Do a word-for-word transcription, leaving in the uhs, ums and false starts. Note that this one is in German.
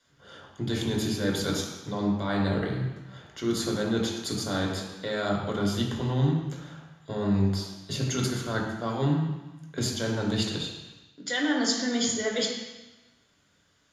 und definiert sich selbst als non-binary. Jules verwendet zurzeit er- oder sie-Pronomen und ich habe Jules gefragt, warum ist Gendern wichtig? Gendern ist für mich sehr wichtig.